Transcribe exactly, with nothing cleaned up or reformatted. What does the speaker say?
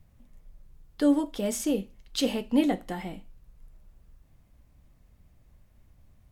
तो वो कैसे चहकने लगता है।